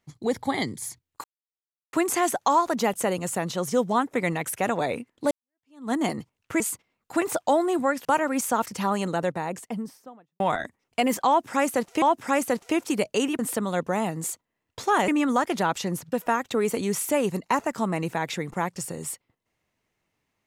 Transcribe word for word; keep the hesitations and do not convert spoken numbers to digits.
with Quince. Quince has all the jet-setting essentials you'll want for your next getaway, like European linen. Quince only works buttery soft Italian leather bags and so much more. And is all priced at all priced at fifty to eighty percent similar brands. Plus, premium luggage options with factories that use safe and ethical manufacturing practices.